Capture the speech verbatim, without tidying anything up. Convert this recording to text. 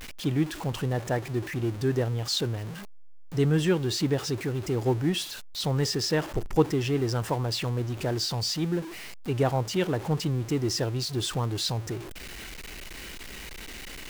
qui lutte contre une attaque depuis les deux dernières semaines. Des mesures de cybersécurité robustes sont nécessaires pour protéger les informations médicales sensibles et garantir la continuité des services de soins de santé.